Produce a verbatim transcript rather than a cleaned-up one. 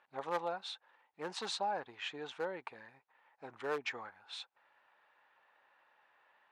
Nevertheless, in society she is very gay and very joyous.